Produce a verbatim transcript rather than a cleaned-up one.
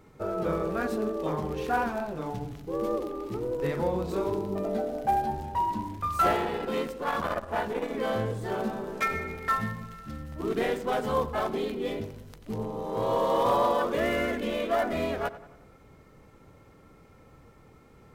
Le reste pantalon des roseaux. C'est l'histoire fabuleuse où des oiseaux par milliers oh, d'une île miraculeuse.